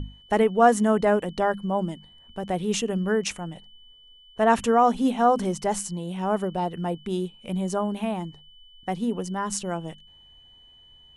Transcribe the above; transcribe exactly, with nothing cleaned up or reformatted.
that it was no doubt a dark moment, but that he should emerge from it. That after all he held his destiny, however bad it might be, in his own hand, that he was master of it.